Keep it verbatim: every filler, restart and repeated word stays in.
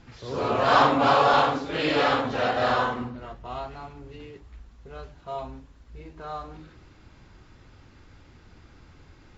Suram bhavam spriyam jadam Drapanam viradham idam